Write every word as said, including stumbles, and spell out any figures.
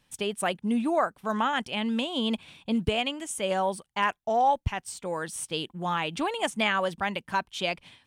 states like New York, Vermont, and Maine in banning the sales at all pet stores statewide. Joining us now is Brenda Kupchik,